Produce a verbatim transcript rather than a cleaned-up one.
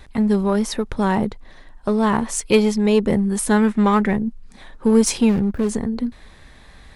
And the voice replied, "Alas, it is Mabon, the son of Modron, who is here imprisoned."